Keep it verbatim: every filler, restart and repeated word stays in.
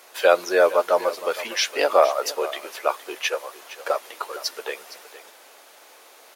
Fernseher war damals aber viel schwerer als heutige Flachbildschirme, gab Nicole zu bedenken.